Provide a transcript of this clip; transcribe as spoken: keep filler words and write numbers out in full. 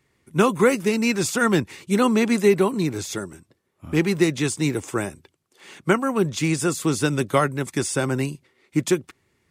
No, Greg, they need a sermon. You know, maybe they don't need a sermon. Maybe they just need a friend. Remember when Jesus was in the Garden of Gethsemane? He took